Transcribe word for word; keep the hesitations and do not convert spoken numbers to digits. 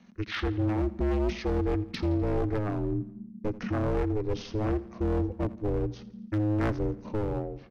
It should now be inserted to low down, but carried with a slight curve upwards and never curve.